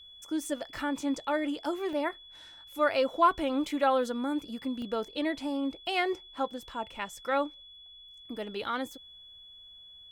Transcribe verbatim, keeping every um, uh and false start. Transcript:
exclusive content already over there. For a whopping two dollars a month, you can be both entertained and help this podcast grow. I'm going to be honest.